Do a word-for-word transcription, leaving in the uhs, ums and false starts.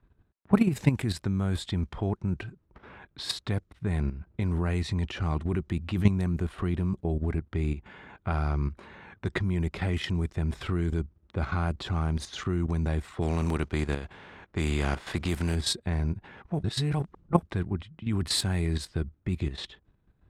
What do you think is the most important step then in raising a child? Would it be giving them the freedom, or would it be um, the communication with them through the, the hard times, through when they've fallen? Would it be the the uh, forgiveness? And what is it that would you would say is the biggest?